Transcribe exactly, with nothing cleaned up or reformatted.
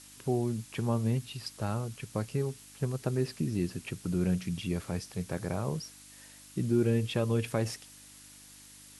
Pô, ultimamente está, tipo, aqui o clima tá meio esquisito. Tipo, durante o dia faz trinta graus e durante a noite faz